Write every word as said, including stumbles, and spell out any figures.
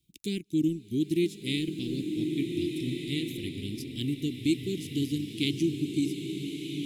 उपकार करून Godrej air power pocket bathroom air fragrance आणि the bakers dozen cashew cookies